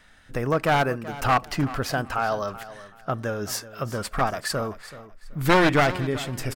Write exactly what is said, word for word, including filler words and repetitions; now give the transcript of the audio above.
They look at in the top two percentile of of those of those products. So very dry conditions